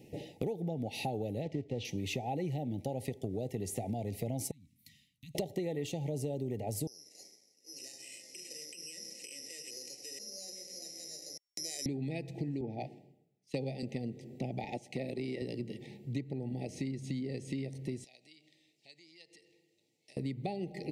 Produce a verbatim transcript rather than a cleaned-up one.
رغم محاولات التشويش عليها من طرف قوات الاستعمار الفرنسي. التغطية لشهرزاد ولد عزوز. المعلومات كلها سواء كانت طابع عسكري، دبلوماسي، سياسي، اقتصادي، هذه هي هذه بنك